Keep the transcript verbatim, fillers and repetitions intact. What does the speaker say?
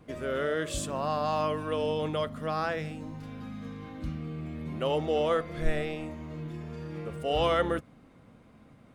Neither sorrow nor crying, no more pain, the former